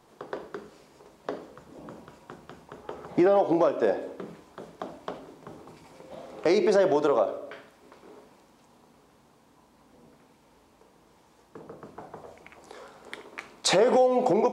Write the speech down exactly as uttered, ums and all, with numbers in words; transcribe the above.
이 단어 공부할 때 A, B 사이에 뭐 들어가? 제공, 공급